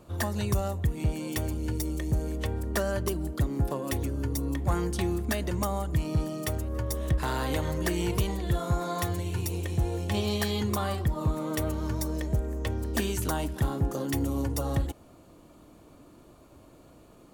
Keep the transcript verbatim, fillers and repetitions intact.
Only what we, but they will come for you once you've made the money. I am living lonely in my world. It's like I've got nobody.